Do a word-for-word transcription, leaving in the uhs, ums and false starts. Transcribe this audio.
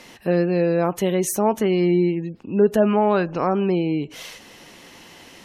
euh, intéressantes, et notamment euh, un de mes